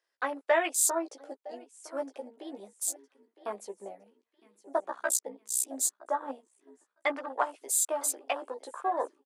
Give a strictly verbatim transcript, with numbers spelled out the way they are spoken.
"I'm very sorry to put you to inconvenience," answered Mary, "but the husband seems dying, and the wife is scarcely able to crawl.